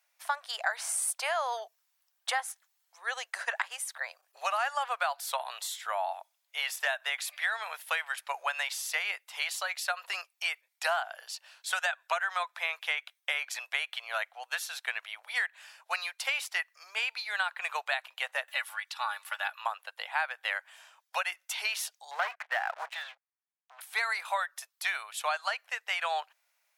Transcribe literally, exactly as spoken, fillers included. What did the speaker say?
Funky are still just really good ice cream. What I love about Salt and Straw is that they experiment with flavors, but when they say it tastes like something, it does. So that buttermilk pancake, eggs, and bacon, you're like, well, this is going to be weird. When you taste it, maybe you're not going to go back and get that every time for that month that they have it there, but it tastes like that, which is very hard to do. So I like that they don't